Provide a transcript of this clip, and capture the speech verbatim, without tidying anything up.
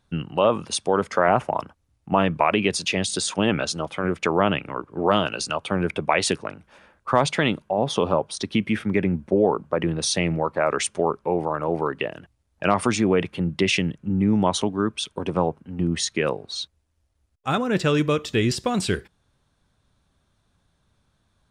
and love the sport of triathlon. My body gets a chance to swim as an alternative to running or run as an alternative to bicycling. Cross-training also helps to keep you from getting bored by doing the same workout or sport over and over again. It offers you a way to condition new muscle groups or develop new skills. I want to tell you about today's sponsor.